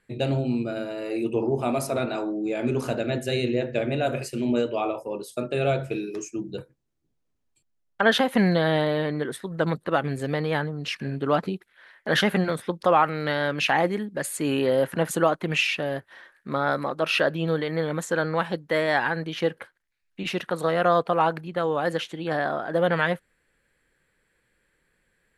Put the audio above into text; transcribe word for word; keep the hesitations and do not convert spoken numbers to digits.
ده انهم آه، يضروها مثلا او يعملوا خدمات زي اللي هي بتعملها بحيث ان هم يقضوا عليها خالص. فانت ايه رايك في الاسلوب ده؟ انا شايف ان ان الاسلوب ده متبع من زمان، يعني مش من دلوقتي. انا شايف ان الاسلوب طبعا مش عادل، بس في نفس الوقت مش ما ما اقدرش ادينه، لان انا مثلا واحد عندي شركه، في شركه صغيره طالعه جديده وعايز اشتريها، ادام انا معايا